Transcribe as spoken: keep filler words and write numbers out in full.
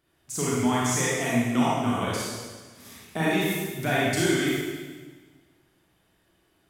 sort of mindset and not know it. And if they do,